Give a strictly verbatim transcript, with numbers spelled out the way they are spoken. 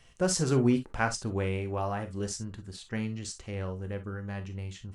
Thus has a week passed away, while I have listened to the strangest tale that ever imagination